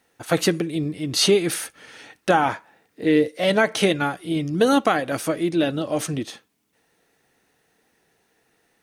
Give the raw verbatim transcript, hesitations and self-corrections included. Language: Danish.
for eksempel en, en chef, der øh, anerkender en medarbejder for et eller andet offentligt.